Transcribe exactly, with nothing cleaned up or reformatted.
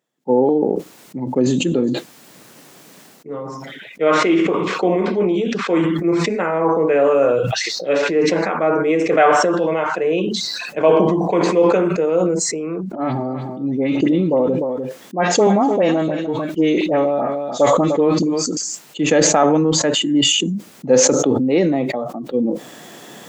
Ficou uma coisa de doido. Nossa, eu achei que ficou muito bonito, foi no final, quando ela, acho que, acho que já tinha acabado mesmo, que ela sentou lá na frente, aí o público continuou cantando, assim. Aham, ninguém queria ir embora. embora. Mas foi uma pena, né, porque ela só cantou as músicas que já estavam no setlist dessa turnê, né, que ela cantou no,